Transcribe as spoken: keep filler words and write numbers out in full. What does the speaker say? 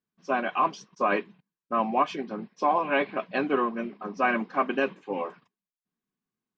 Seine Amtszeit nahm Washington zahlreiche Änderungen an seinem Kabinett vor.